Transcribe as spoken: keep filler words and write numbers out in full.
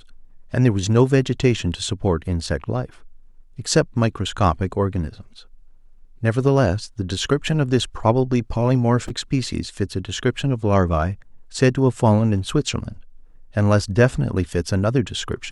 and there was no vegetation to support insect life, except microscopic organisms. Nevertheless, the description of this probably polymorphic species fits a description of larvae said to have fallen in Switzerland, and less definitely fits another description